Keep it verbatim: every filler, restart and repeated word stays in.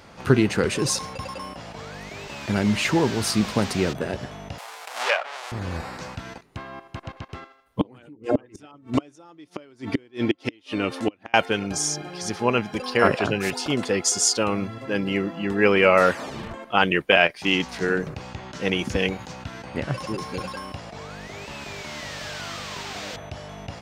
pretty atrocious. And I'm sure we'll see plenty of that. Yeah. Well, my, my, zombie, my zombie fight was a good indication of what happens, because if one of the characters oh, yeah. on your team takes the stone, then you you really are on your back feet for anything. Yeah.